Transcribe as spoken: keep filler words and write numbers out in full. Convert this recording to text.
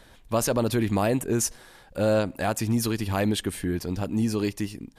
Was er aber natürlich meint ist, äh, er hat sich nie so richtig heimisch gefühlt und hat nie so richtig